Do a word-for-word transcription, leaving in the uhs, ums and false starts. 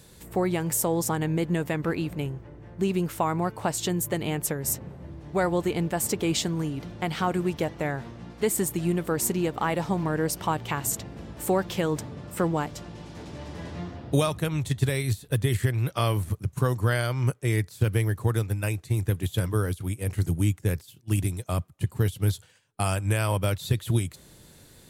Four young souls on a mid-November evening, leaving far more questions than answers. Where will the investigation lead, and how do we get there? This is the University of Idaho Murders podcast. Four killed, for what? Welcome to today's edition of the program. It's uh, being recorded on the nineteenth of December as we enter the week that's leading up to Christmas. Uh, now about six weeks